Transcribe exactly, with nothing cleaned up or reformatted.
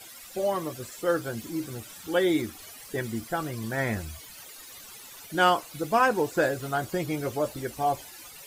form of a servant, even a slave, in becoming man. Now, the Bible says, and I'm thinking of what the Apostle